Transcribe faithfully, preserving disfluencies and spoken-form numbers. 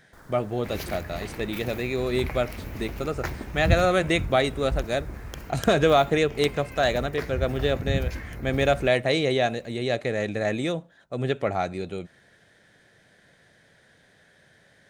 but बहुत अच्छा था, इस तरीके से था कि वो एक बार देखता था, मैं कहता था भाई देख भाई तू ऐसा कर जब आखिरी एक हफ्ता आएगा ना पेपर का, मुझे अपने मैं मेरा फ्लैट है यही आने यही आके रह रह लियो और मुझे पढ़ा दियो जो